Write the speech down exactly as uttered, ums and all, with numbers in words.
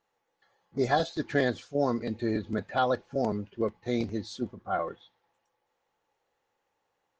He has to transform into his metallic form to obtain his superpowers.